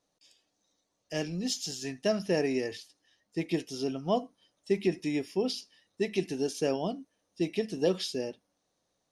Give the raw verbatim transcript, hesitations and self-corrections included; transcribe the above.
Allen-is ttezzint am teryact, tikkelt zelmeḍ, tikkelt yeffus, tikkelt d asawen, tikkelt d akessar.